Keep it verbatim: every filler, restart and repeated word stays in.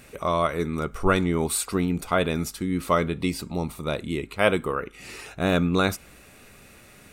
are in the perennial stream tight ends till you find a decent one for that year category. Um, last